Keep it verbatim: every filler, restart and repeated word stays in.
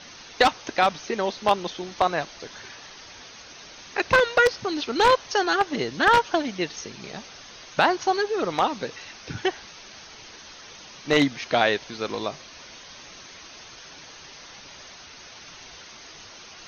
Yaptık abi, seni Osmanlı Sultanı yaptık. E tam başlanışma. Ne yapacaksın abi? Ne yapabilirsin ya? Ben sana diyorum abi. Neymiş gayet güzel olan?